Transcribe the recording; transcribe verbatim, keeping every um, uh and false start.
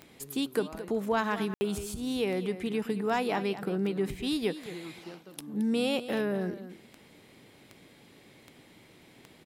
pour pouvoir arriver ici euh, depuis l'Uruguay avec euh, mes deux filles. Mais euh,